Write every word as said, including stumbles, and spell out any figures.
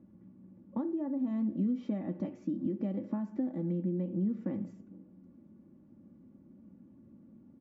On the other hand, you share a taxi, you get it faster and maybe make new friends.